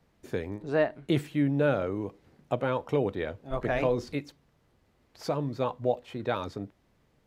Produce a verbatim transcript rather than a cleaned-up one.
thing is it? If you know about Claudia, okay. because it sums up what she does. And